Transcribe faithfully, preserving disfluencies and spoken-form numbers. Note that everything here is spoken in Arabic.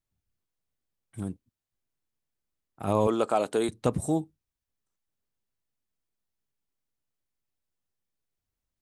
اقول لك على طريقة طبخه.